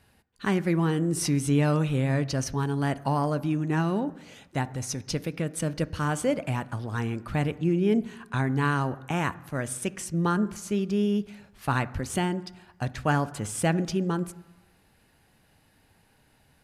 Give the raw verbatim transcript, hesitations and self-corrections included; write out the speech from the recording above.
Hi everyone, Susie O here. Just want to let all of you know that the certificates of deposit at Alliant Credit Union are now at, for a six-month C D, five percent, a twelve to seventeen month